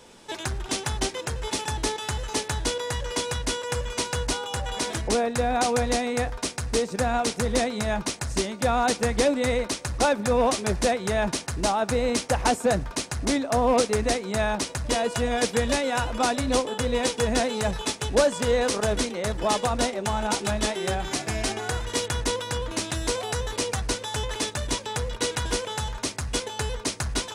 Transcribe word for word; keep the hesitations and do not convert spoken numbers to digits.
ولا ولا تشربت لي سيقات قوري قبله مفتيه نابي تحسن والعود ليا كاشف ليا بالي نود ليتهيا وزير ربيني بابا ميمانا منيا